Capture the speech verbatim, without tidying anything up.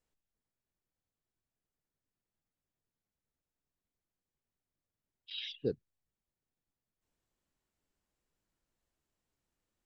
是